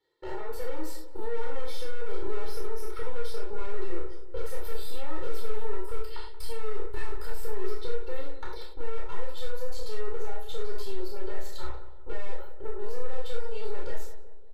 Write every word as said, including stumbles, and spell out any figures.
The home settings, you want to make sure that your settings are pretty much like mine do, except for here is where you will click to have a custom music directory. Now, what I've chosen to do is I've chosen to use my desktop. Now, the reason that I've chosen to use my desktop